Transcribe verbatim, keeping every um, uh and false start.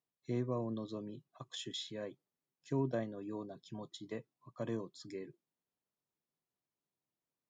平和を望み握手しあい、兄弟のような気持ちで別れを告げる